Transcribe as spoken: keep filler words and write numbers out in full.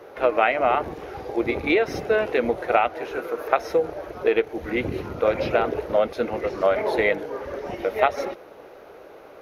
Weimar, wo die erste demokratische Verfassung der Republik Deutschland neunzehnhundertneunzehn verfasst